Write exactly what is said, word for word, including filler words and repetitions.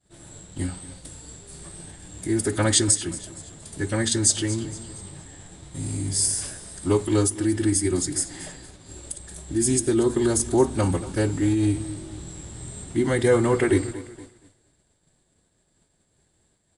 Yeah. Here's the connection string. The connection string is localhost three three zero six. This is the localhost port number that we we might have noted it.